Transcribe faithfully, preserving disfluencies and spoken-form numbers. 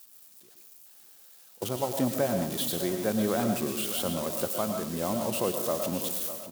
Osavaltion pääministeri Daniel Andrews sanoi, että pandemia on osoittautunut